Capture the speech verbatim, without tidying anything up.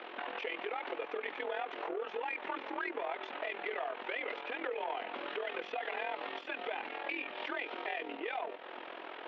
Change it up with a thirty-two ounce Coors Light for three bucks and get our famous Tenderloin. During the second half, sit back, eat, drink, and yell.